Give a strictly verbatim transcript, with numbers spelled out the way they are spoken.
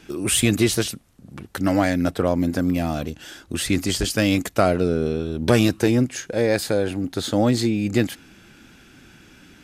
Os cientistas, que não é naturalmente a minha área, os cientistas têm que estar bem atentos a essas mutações e dentro